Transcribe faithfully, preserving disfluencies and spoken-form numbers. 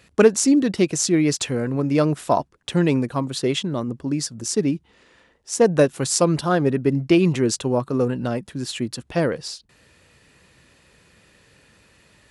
But it seemed to take a serious turn when the young fop, turning the conversation on the police of the city, said that for some time it had been dangerous to walk alone at night through the streets of Paris.